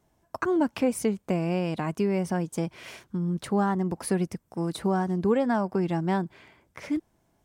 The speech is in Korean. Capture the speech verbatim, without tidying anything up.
꽉 막혀 있을 때 라디오에서 이제 음, 좋아하는 목소리 듣고 좋아하는 노래 나오고 이러면 그